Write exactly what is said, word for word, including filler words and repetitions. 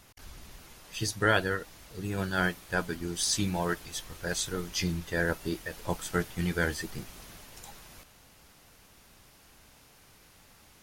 His brother, Leonard W. Seymour, is professor of gene therapy at Oxford University.